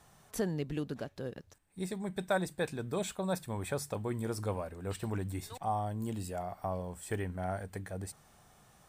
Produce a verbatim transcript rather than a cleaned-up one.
ценные блюда готовят. Если бы мы питались пять лет дошиком, Настя, мы бы сейчас с тобой не разговаривали, а уж тем более десять. А нельзя, а все время эта гадость.